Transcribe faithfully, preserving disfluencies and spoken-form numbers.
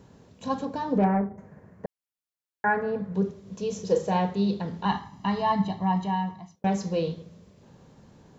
Choa that Rani Buddhist Society and Ayer Rajah Expressway.